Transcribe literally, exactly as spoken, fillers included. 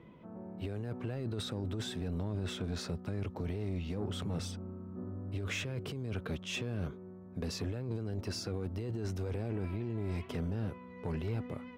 Jo neapleido saldus vienovės su visata ir kūrėjų jausmas, jog šią akimirką čia, besilengvinantis savo dėdės dvarelio Vilniuje kieme po liepa,